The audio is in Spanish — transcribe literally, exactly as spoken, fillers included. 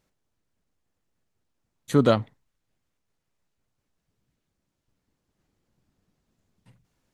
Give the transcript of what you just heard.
Chuta.